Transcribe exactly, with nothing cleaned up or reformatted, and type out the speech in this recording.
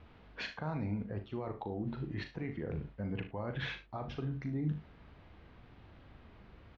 Scanning a Q R code is trivial and requires absolutely